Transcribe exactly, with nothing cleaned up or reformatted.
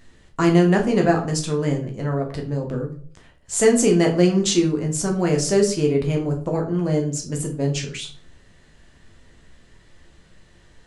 "I know nothing about Mister Lin," interrupted Milburgh, sensing that Ling Chu in some way associated him with Thornton Lyne's misadventures.